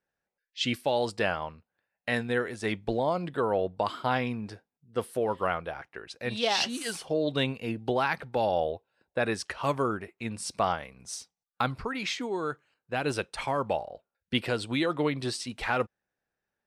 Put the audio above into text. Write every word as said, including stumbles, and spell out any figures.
She falls down, and there is a blonde girl behind the foreground actors. And yes. she is holding a black ball that is covered in spines. I'm pretty sure that is a tar ball, because we are going to see catapult